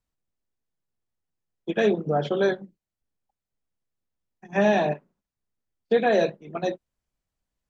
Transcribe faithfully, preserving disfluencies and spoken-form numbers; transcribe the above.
এটাই বন্ধু আসলে। হ্যাঁ, সেটাই আর কি মানে